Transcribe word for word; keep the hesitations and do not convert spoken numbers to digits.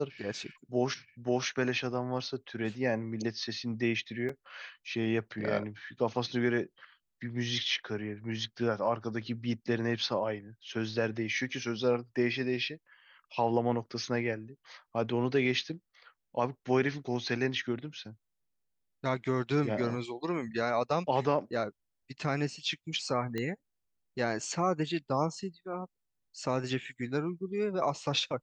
Gerçekten. Boş boş beleş adam varsa türedi yani, millet sesini değiştiriyor. Şey yapıyor ya. Yani kafasına göre bir müzik çıkarıyor. Müzik de arkadaki beatlerin hepsi aynı. Sözler değişiyor ki sözler artık değişe değişe havlama noktasına geldi. Hadi onu da geçtim. Abi bu herifin konserlerini hiç gördün mü sen? Ya gördüm, Ya görmez olur muyum? Yani adam, adam ya bir tanesi çıkmış sahneye. Yani sadece dans ediyor abi. Sadece figürler uyguluyor ve asla şarkı